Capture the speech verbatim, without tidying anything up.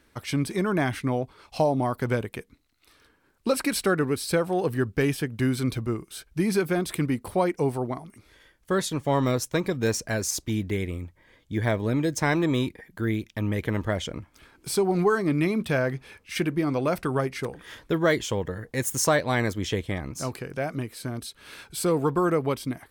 Productions International hallmark of etiquette. Let's get started with several of your basic do's and taboos. These events can be quite overwhelming. First and foremost, think of this as speed dating. You have limited time to meet, greet, and make an impression. So when wearing a name tag, should it be on the left or right shoulder? The right shoulder. It's the sight line as we shake hands. Okay, that makes sense. So, Roberta, what's next?